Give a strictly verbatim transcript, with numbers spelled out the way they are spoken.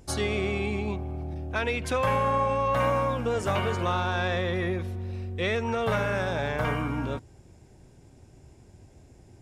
And he told us of his life in the land